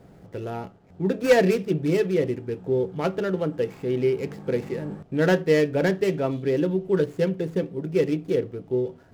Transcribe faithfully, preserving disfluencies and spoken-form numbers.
ಗೊತ್ತಲ್ಲ, ಹುಡುಗಿಯ ರೀತಿ ಬಿಹೇವಿಯರ್ ಇರಬೇಕು, ಮಾತನಾಡುವಂತ ಶೈಲಿ, ಎಕ್ಸ್ಪ್ರೆಷನ್, ನಡತೆ, ಘನತೆ, ಗಾಂಭೀರ್ಯ ಎಲ್ಲವೂ ಕೂಡ ಸೇಮ್ ಟು ಸೇಮ್ ಹುಡುಗಿಯ ರೀತಿಯೇ ಇರಬೇಕು.